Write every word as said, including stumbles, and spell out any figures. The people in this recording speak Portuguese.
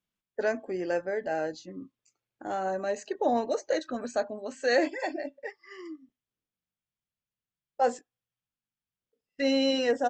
Tranquila, é verdade. Ai, mas que bom, eu gostei de conversar com você. Faz- Sim,